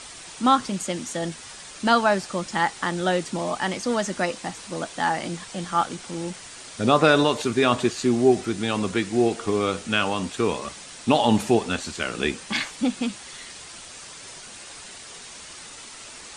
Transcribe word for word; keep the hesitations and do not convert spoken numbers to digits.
Martin Simpson, Melrose Quartet, and loads more. And it's always a great festival up there in, in Hartlepool. And are there lots of the artists who walked with me on the big walk who are now on tour? Not on foot necessarily.